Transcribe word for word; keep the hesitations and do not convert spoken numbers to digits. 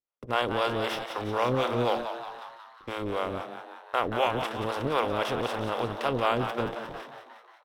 That was from Rowan Law, who, uh, not watched, because it wasn't going to watch it, wasn't, uh, wasn't televised, but